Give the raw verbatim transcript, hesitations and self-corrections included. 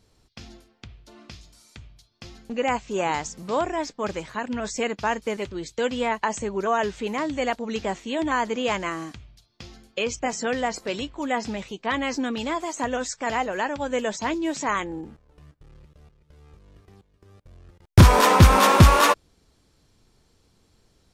Gracias, Borras, por dejarnos ser parte de tu historia, aseguró al final de la publicación a Adriana. Estas son las películas mexicanas nominadas al Oscar a lo largo de los años. Han